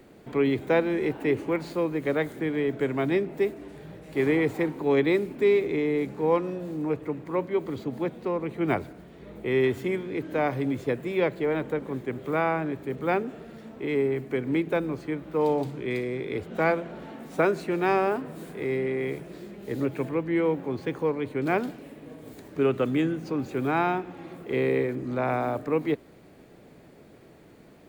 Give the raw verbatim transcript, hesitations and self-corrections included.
Proyectar este esfuerzo de carácter eh, permanente que debe ser coherente eh, con nuestro propio presupuesto regional. Es decir, estas iniciativas que van a estar contempladas en este plan eh, permitan, ¿no es cierto?, eh, estar sancionadas eh, en nuestro propio Consejo Regional, pero también sancionadas en la propia